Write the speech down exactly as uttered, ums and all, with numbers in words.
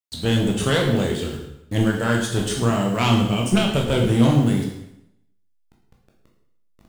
been the trailblazer in regards to tra- roundabouts. Not that they're the only